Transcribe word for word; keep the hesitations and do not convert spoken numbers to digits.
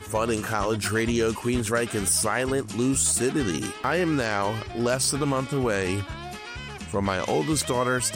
Fun in College Radio, Queensryche, and Silent Lucidity. I am now less than a month away from my oldest daughter's